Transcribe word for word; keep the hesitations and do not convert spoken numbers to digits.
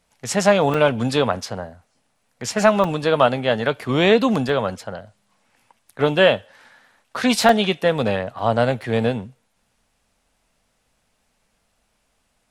세상에 오늘날 문제가 많잖아요. 세상만 문제가 많은 게 아니라 교회에도 문제가 많잖아요. 그런데 크리스찬이기 때문에 아 나는 교회는